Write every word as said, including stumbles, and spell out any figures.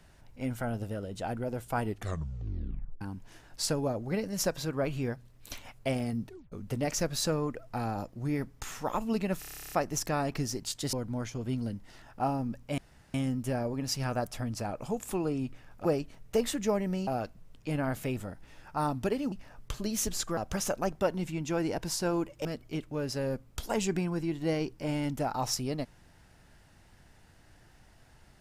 in front of the village. I'd rather fight it down. So uh, we're gonna end this episode right here, and the next episode uh, we're probably gonna fight this guy because it's just Lord Marshal of England, um, and, and uh, we're gonna see how that turns out. Hopefully, anyway, thanks for joining me uh, in our favor. Um, but anyway, please subscribe, press that like button if you enjoy the episode. And it was a pleasure being with you today, and uh, I'll see you next.